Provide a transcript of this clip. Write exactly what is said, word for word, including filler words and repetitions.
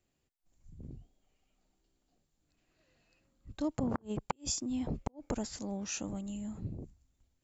топовые песни по прослушиванию